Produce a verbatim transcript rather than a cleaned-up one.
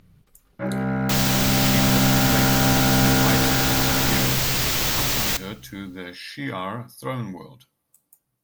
She invited her to the Shi'ar throne world.